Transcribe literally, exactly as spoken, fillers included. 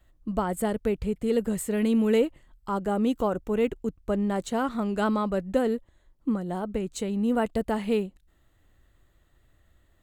बाजारपेठेतील घसरणीमुळे आगामी कॉर्पोरेट उत्पन्नाच्या हंगामाबद्दल मला बेचैनी वाटत आहे.